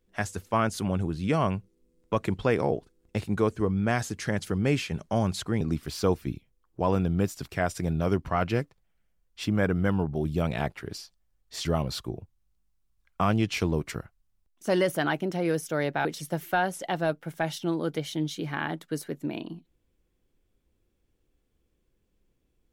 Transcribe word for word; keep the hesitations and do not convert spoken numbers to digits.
has to find someone who is young but can play old and can go through a massive transformation on screen. For Sophie, while in the midst of casting another project, she met a memorable young actress, drama school, Anya Chalotra. So listen, I can tell you a story about which is the first ever professional audition she had was with me.